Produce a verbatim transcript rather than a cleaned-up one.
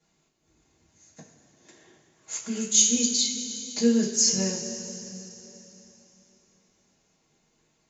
включить твц